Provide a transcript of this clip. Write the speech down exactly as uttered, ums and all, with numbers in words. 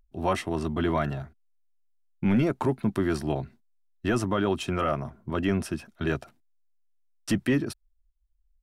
вашего заболевания. Мне крупно повезло. Я заболел очень рано, в одиннадцать лет. Теперь